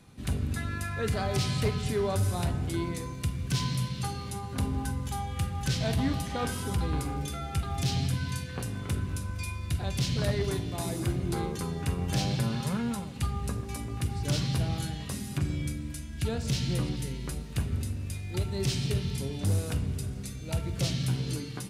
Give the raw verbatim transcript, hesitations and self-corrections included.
as I set you on my knee, and you come to me and play with my wings. Sometimes, just drifting in this simple world like a country.